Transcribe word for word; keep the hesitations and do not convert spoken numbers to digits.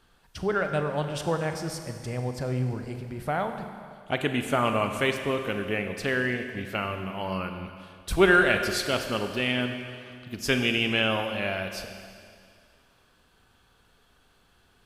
Twitter at Metal underscore Nexus, and Dan will tell you where he can be found. I can be found on Facebook under Daniel Terry. I can be found on Twitter at Discuss Metal Dan. You can send me an email at